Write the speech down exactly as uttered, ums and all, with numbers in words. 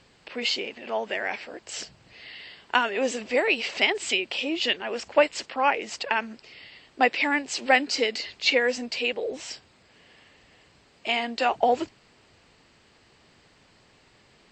appreciated all their efforts. Um, it was a very fancy occasion. I was quite surprised. Um, my parents rented chairs and tables, and uh, all the